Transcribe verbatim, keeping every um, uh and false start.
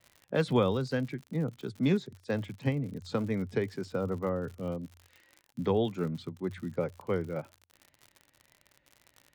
as well as enter, you know, just music. It's entertaining. It's something that takes us out of our um, doldrums, of which we got quite a